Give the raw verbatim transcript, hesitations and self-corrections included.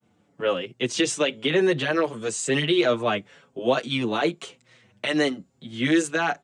really. It's just like get in the general vicinity of like what you like and then use that